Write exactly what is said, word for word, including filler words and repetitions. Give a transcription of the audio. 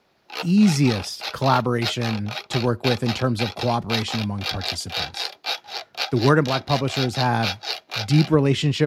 easiest collaboration to work with in terms of cooperation among participants. The Word and Black publishers have deep relationships